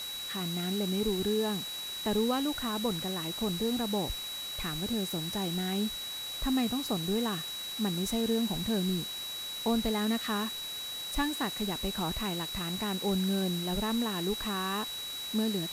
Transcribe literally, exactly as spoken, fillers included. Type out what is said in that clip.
ขานนั้นเลยไม่รู้เรื่องแต่รู้ว่าลูกค้าบ่นกันหลายคนเรื่องระบบถามว่าเธอสนใจไหมทำไมต้องสนด้วยล่ะมันไม่ใช่เรื่องของเธอนี่โอนไปแล้วนะคะช่างศักดิ์ขยับไปขอถ่ายหลักฐานการโอนเงินแล้วร่ำลาลูกค้าเมื่อเหลือ